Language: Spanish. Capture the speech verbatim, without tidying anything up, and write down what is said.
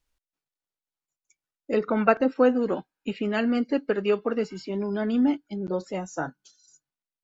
El combate fue duro, y finalmente perdió por decisión unánime en doce asaltos.